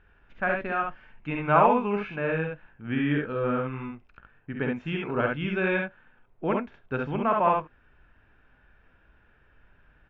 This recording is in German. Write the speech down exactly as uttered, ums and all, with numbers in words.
her genauso schnell wie, ähm, wie Benzin oder Diesel. Und das wunderbar